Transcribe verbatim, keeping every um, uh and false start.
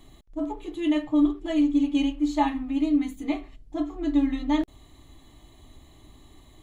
Tapu kütüğüne konutla ilgili gerekli şerhin verilmesini tapu müdürlüğünden